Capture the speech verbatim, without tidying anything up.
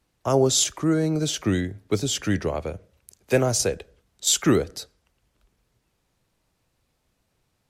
I was screwing the screw with a screwdriver. Then I said, "Screw it."